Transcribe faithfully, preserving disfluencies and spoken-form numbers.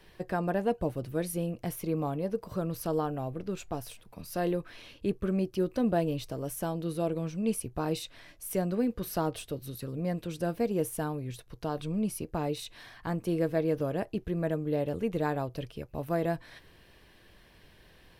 A Câmara da Póvoa de Varzim, a cerimónia decorreu no Salar Nobre dos Passos do Concelho e permitiu também a instalação dos órgãos municipais, sendo empossados todos os elementos da variação e os deputados municipais, a antiga vereadora e primeira mulher a liderar a autarquia poveira,